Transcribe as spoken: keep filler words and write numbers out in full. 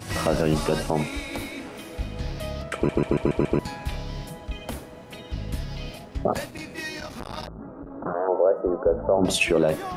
à travers une plateforme. Cool, cool, cool, cool, cool, cool. Ah. En vrai, c'est une plateforme sur la